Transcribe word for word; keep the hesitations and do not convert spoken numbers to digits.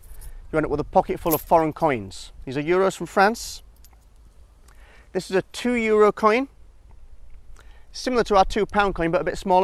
you end up with a pocket full of foreign coins. These are euros from France. This is a two euro coin, similar to our two pound coin but a bit smaller.